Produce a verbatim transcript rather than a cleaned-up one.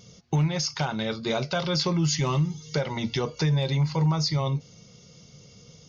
Un escáner de alta resolución permite obtener información